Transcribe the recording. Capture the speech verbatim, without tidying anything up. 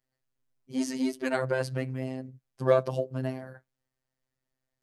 He's he's been our best big man throughout the Holtmann era.